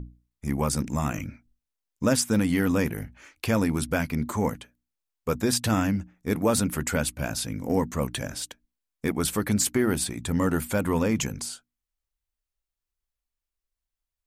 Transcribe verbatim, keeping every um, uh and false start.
He wasn't lying. Less than a year later, Kelly was back in court. But this time, it wasn't for trespassing or protest. It was for conspiracy to murder federal agents.